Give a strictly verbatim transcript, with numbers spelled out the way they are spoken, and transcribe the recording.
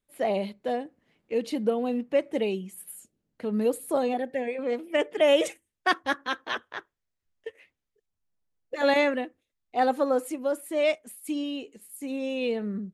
certa, eu te dou um M P três. Que o meu sonho era ter um M P três. Você lembra? Ela falou: se você, se, se